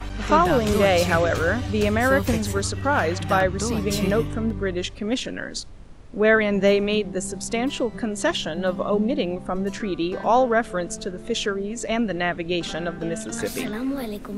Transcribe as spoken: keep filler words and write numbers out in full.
The following day, however, the Americans were surprised by receiving a note from the British commissioners, wherein they made the substantial concession of omitting from the treaty all reference to the fisheries and the navigation of the Mississippi.